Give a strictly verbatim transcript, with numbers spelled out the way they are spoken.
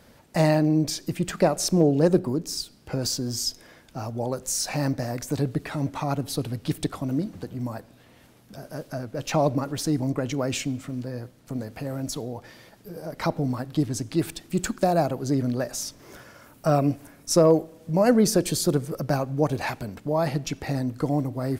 And if you took out small leather goods, purses, uh, wallets, handbags that had become part of sort of a gift economy that you might, a, a, a child might receive on graduation from their, from their parents, or a couple might give as a gift. If you took that out, it was even less. Um, so my research is sort of about what had happened. Why had Japan gone away